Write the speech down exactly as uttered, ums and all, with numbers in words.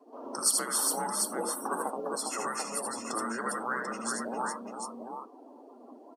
This makes us most difficult situations when dynamic range is lost.